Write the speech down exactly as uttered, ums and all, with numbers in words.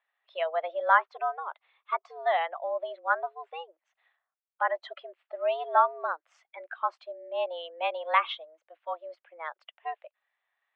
Kyo, whether he liked it or not, had to learn all these wonderful things. But it took him three long months and cost him many, many lashings before he was pronounced perfect.